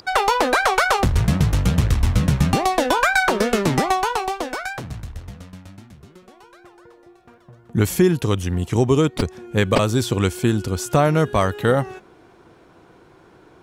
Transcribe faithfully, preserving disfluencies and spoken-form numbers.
Le filtre du micro brut est basé sur le filtre Steiner-Parker